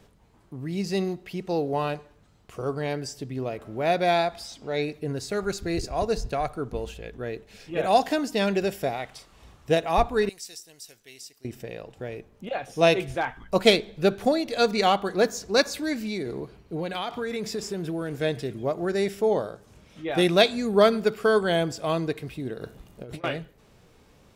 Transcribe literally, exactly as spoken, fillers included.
reason people want programs to be like web apps, right? In the server space, all this Docker bullshit, right? Yes. It all comes down to the fact that operating systems have basically failed, right? Yes, like, exactly. Okay, the point of the operate, let's, let's review when operating systems were invented, what were they for? Yeah. They let you run the programs on the computer, okay? Right.